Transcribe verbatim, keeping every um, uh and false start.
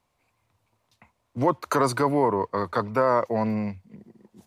Вот к разговору, когда он